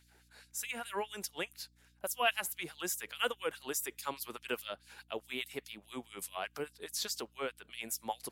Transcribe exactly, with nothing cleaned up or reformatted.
See how they're all interlinked? That's why it has to be holistic. I know the word holistic comes with a bit of a, a weird hippie woo-woo vibe, but it's just a word that means multiple